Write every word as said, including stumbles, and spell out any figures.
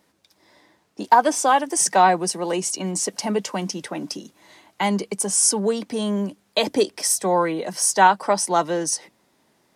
The Other Side of the Sky was released in September twenty twenty, and it's a sweeping, epic story of star-crossed lovers